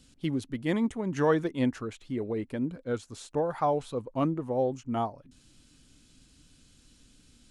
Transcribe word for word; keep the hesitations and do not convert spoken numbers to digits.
He was beginning to enjoy the interest he awakened as the storehouse of undivulged knowledge.